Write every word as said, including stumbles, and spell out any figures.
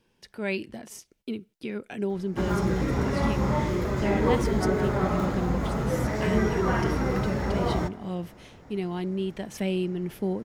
It's great. That's, you know, you're an awesome person. There are less awesome people who are going to watch this and have a different interpretation of, you know, I need that fame and for